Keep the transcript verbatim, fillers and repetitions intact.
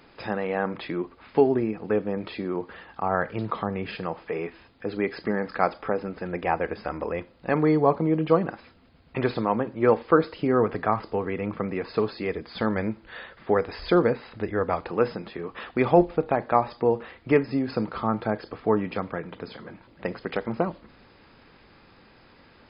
ten a.m. to fully live into our incarnational faith as we experience God's presence in the gathered assembly, and we welcome you to join us. In just a moment, you'll first hear with a gospel reading from the associated sermon for the service that you're about to listen to. We hope that that gospel gives you some context before you jump right into the sermon. Thanks for checking us out.